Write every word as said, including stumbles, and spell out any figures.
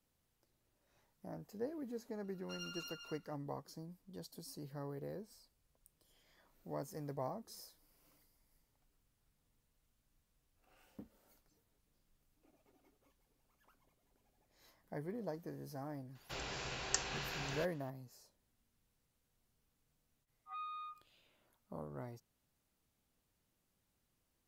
And today we're just going to be doing just a quick unboxing just to see how it is, what's in the box. I really like the design, it's very nice. Alright.